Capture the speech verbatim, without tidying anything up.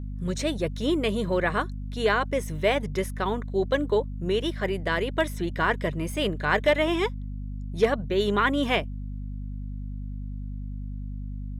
मुझे यकीन नहीं हो रहा कि आप इस वैध डिस्काउंट कूपन को मेरी खरीदारी पर स्वीकार करने से इनकार कर रहे हैं। यह बेईमानी है।